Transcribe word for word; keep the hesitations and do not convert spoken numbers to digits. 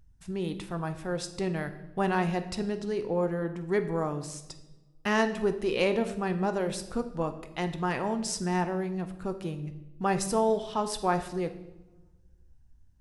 meat for my first dinner when I had timidly ordered rib roast, and with the aid of my mother's cookbook and my own smattering of cooking, my sole housewifely